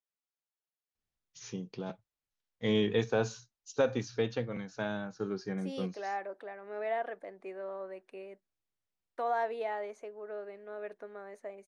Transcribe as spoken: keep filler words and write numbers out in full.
Sí, claro. Eh, ¿estás satisfecha con esa solución Sí, entonces? claro, claro, me hubiera arrepentido de que todavía de seguro de no haber tomado esa decisión.